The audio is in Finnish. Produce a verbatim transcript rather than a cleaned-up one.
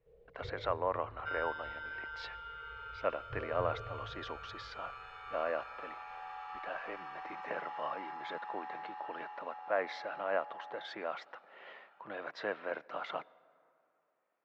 että Esa lorona reunojen ylitse sadatteli alastalo sisuksissaan ja ajatteli, mitä hemmetin tervaa ihmiset kuitenkin kuljettavat päissään ajatusten sijasta, kun eivät sen vertaa saa